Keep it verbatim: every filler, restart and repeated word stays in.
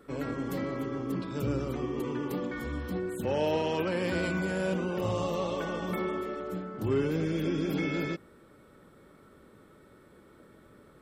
Falling in love with